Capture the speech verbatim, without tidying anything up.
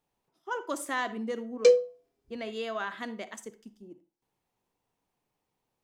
holko saabi nder wuro ina yeewa hannde aset kikiiɗe.